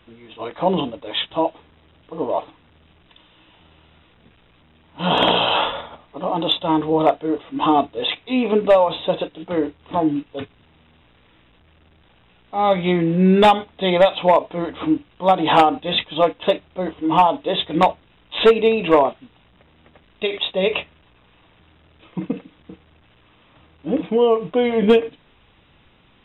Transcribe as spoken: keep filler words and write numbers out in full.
We use icons on the desktop. Bugger off. I don't understand why that boot from hard disk, even though I set it to boot from the... Oh, you numpty, that's why I booted from bloody hard disk, because I clicked boot from hard disk and not C D drive. Dipstick. That's why I booted it.